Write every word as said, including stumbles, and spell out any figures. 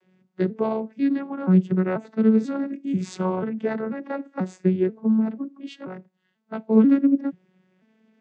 باقی نمونه‌هایی که به رفتار بزرگ ایثار گرانه در فصل یکم مربوط می‌شود و قول داده بودم